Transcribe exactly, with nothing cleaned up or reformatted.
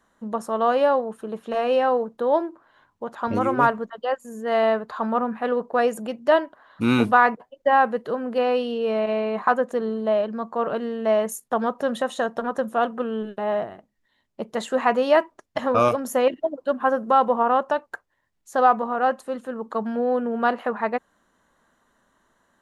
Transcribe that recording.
بصلاية وفلفلاية وتوم، وتحمرهم على ايوه. البوتاجاز، آه، بتحمرهم حلو كويس جدا. امم. وبعد كده بتقوم جاي آه، حاطط ال- المكر ال- الطماطم، شفشة الطماطم في قلب ال- آه، التشويحة ديت. اه. وتقوم سايبهم، وتقوم حاطط بقى بهاراتك، سبع بهارات، فلفل وكمون وملح وحاجات.